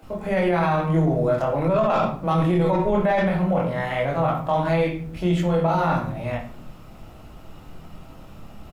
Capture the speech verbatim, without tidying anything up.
ก็พยายามอยู่แต่ผมก็แบบบางทีเราก็พูดได้ไม่ทั้งหมดไงก็ต้องแบบต้องให้พี่ช่วยบ้างอะไรเงี้ย